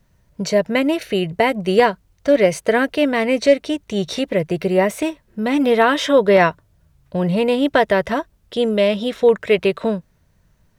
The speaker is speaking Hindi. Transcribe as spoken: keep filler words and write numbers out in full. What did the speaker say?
जब मैंने फीडबैक दिया तो रेस्तरां के मैनेजर की तीखी प्रतिक्रिया से मैं निराश हो गया। उन्हें नहीं पता था कि मैं ही फूड क्रिटिक हूँ।